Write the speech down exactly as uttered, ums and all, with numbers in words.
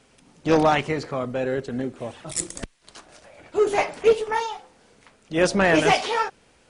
You'll like his car better. It's a new car. Who's that picture man? Yes, ma'am. Is that Count?